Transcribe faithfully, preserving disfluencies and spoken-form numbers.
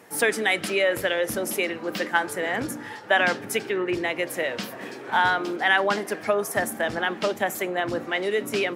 certain ideas that are associated with the continent that are particularly negative. Um, and I wanted to protest them, and I'm protesting them with my nudity. I'm